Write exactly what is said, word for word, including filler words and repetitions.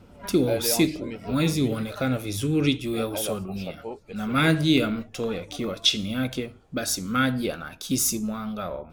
Wakati wa usiku mwezi huonekana vizuri juu ya uso wa dunia, na maji ya mto yakiwa chini yake, basi maji yanaakisi mwanga wa